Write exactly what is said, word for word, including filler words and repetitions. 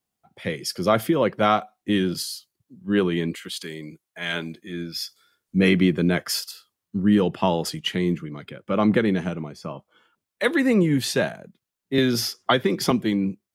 pace, because I feel like that is really interesting and is maybe the next real policy change we might get. But I'm getting ahead of myself. Everything you said is, I think, something